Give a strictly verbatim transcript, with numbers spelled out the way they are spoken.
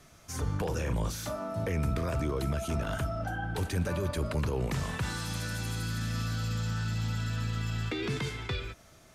Podemos, en Radio Imagina, ochenta y ocho punto uno.